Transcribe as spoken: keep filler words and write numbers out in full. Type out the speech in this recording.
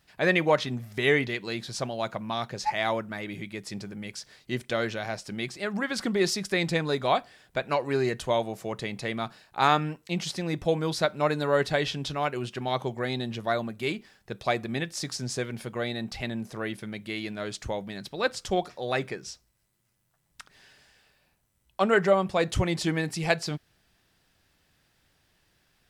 And then you watch in very deep leagues for someone like a Marcus Howard maybe who gets into the mix if Dozier has to mix. And Rivers can be a sixteen-team league guy, but not really a twelve or fourteen-teamer. Um, interestingly, Paul Millsap not in the rotation tonight. It was Jermichael Green and JaVale McGee that played the minutes, six and seven for Green and ten and three for McGee in those twelve minutes. But let's talk Lakers. Andre Drummond played twenty-two minutes. He had some